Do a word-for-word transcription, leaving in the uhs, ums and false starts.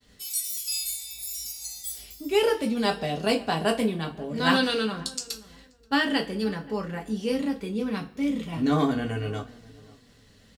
Guerra tenía una perra y Parra tenía una porra. No, no, no, no, no. Parra tenía una porra y Guerra tenía una perra. No, no, no, no, no.